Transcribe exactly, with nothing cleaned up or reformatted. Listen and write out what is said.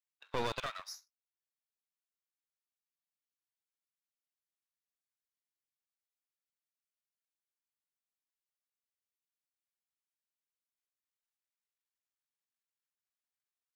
Juego de Tronos.